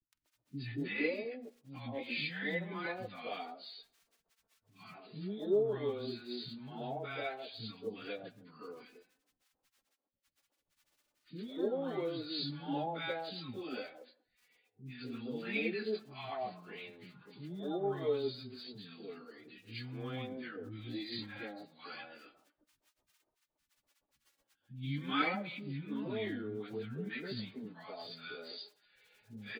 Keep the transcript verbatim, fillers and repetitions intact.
Today, I'll be sharing my thoughts on Four Roses Small Batch Select Bourbon. Four Roses Small Batch Select is the latest offering from Four Roses Distillery to join their Boozy Snacks lineup. You might be familiar with their mixing process that